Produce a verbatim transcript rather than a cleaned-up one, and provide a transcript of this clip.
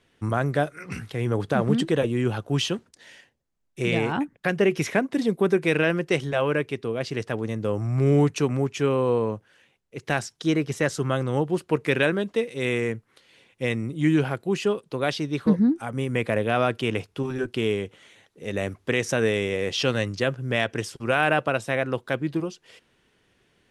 un manga que a mí me gustaba mucho, Ujú. que era Yu Yu Hakusho. Eh, Ya. Hunter x Hunter, yo encuentro que realmente es la obra que Togashi le está poniendo mucho, mucho. Estás, quiere que sea su magnum opus, porque realmente eh, en Yu Yu Hakusho, Togashi dijo: Ujú. A mí me cargaba que el estudio, que eh, la empresa de Shonen Jump me apresurara para sacar los capítulos.